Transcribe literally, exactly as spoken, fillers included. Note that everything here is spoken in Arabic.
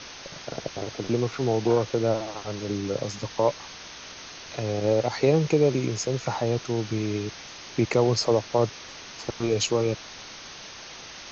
أكلمك في موضوع كده عن الأصدقاء. آه، أحيانا كده الإنسان في حياته بي- بيكون صداقات سوية شوية،